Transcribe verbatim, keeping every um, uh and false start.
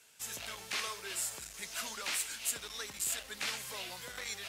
This is new Lotus, and kudos to the lady sipping Nuvo. I'm faded